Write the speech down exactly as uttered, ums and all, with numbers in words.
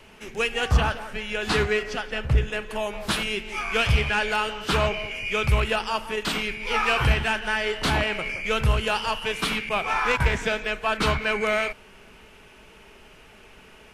When you chat for your lyrics, chat them till them complete. You're in a long jump, you know you have to deep. In your bed at night time, you know you have to sleep. In case you never know me work.